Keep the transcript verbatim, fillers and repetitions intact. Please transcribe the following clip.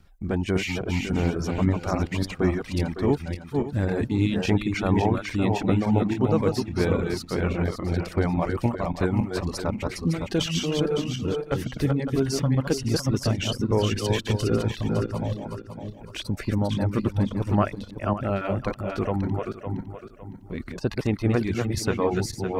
Będziesz zapamiętany przez Twoich klientów i dzięki czemu klienci będą mogli budować sobie skojarzenia między Twoją marką a tym, co dostarczasz. No i też, że, że efektywnie jakby sam marketing jest wtedy tańszy, bo jesteś tą czy tą firmą produktem of mind, taką, którą wtedy klient nie będzie już wpisywał